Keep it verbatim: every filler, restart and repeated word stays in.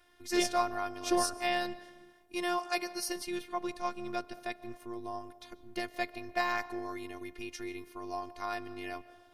exist yeah. on Romulus. Sure. And, you know, I get the sense he was probably talking about defecting for a long time, defecting back or, you know, repatriating for a long time. And, you know,